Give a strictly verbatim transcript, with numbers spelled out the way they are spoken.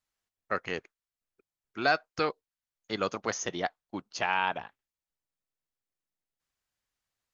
Ok, plato. El otro pues sería cuchara.